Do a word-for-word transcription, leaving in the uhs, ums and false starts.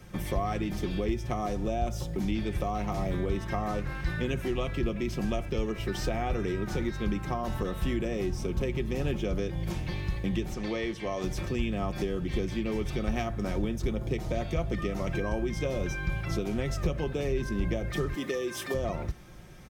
Friday to waist high less, beneath the thigh high and waist high. And if you're lucky, there'll be some leftovers for Saturday. It looks like it's going to be calm for a few days, so take advantage of it and get some waves while it's clean out there, because you know what's going to happen. That wind's going to pick back up again like it always does. So the next couple of days, and you got Turkey Day swell.